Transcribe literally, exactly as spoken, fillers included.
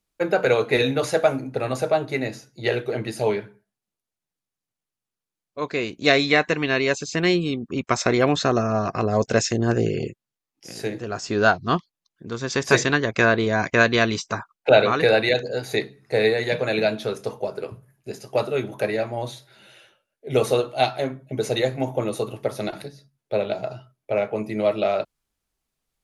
Cuenta, pero que él no sepan, pero no sepan quién es. Y él empieza a huir. Ok, y ahí ya terminaría esa escena y, y pasaríamos a la, a la otra escena de, eh, de Sí, la ciudad, ¿no? Entonces esta sí, escena ya quedaría, quedaría lista, claro, ¿vale? quedaría, eh, sí, quedaría ya con el gancho de estos cuatro. De estos cuatro y buscaríamos los o- ah, em- empezaríamos con los otros personajes para la, para continuar la,